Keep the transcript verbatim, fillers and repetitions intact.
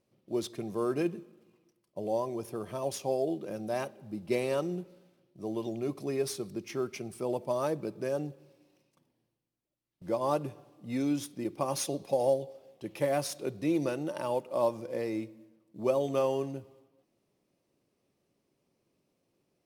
was converted along with her household, and that began the little nucleus of the church in Philippi. But then God used the Apostle Paul to cast a demon out of a well-known